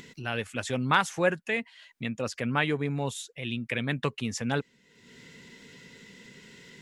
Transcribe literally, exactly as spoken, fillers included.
la deflación más fuerte, mientras que en mayo vimos el incremento quincenal